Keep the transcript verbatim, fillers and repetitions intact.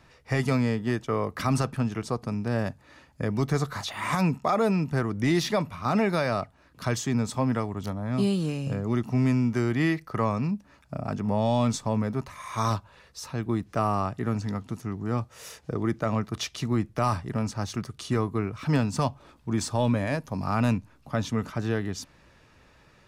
해경에게 저 감사 편지를 썼던데 무태에서 가장 빠른 배로 네 시간 반을 가야 갈 수 있는 섬이라고 그러잖아요. 예, 예. 우리 국민들이 그런 아주 먼 섬에도 다 살고 있다 이런 생각도 들고요. 우리 땅을 또 지키고 있다 이런 사실도 기억을 하면서 우리 섬에 더 많은 관심을 가져야겠습니다.